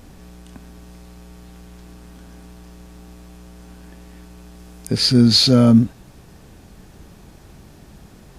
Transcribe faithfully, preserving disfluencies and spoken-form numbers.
This is um,